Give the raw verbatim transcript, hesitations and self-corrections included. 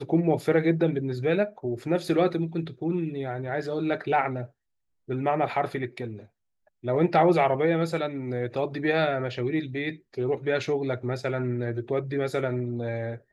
تكون موفرة جدا بالنسبة لك، وفي نفس الوقت ممكن تكون يعني عايز اقول لك لعنة بالمعنى الحرفي للكلمة. لو انت عاوز عربية مثلا تقضي بيها مشاوير البيت، تروح بيها شغلك مثلا، بتودي مثلا